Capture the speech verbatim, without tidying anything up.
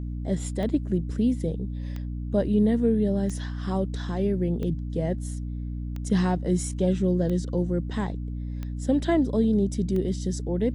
aesthetically pleasing, but you never realize how tiring it gets to have a schedule that is overpacked. Sometimes all you need to do is just order